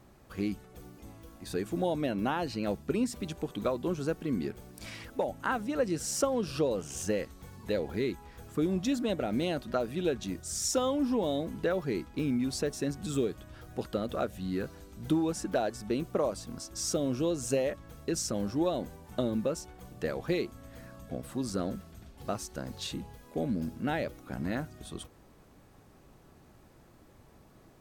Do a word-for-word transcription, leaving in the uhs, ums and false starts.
rei. Isso aí foi uma homenagem ao príncipe de Portugal, Dom José I. Bom, a vila de São José del Rei foi um desmembramento da vila de São João del Rei, em mil setecentos e dezoito. Portanto, havia duas cidades bem próximas, São José e São João, ambas del Rei. Confusão bastante comum na época, né? As pessoas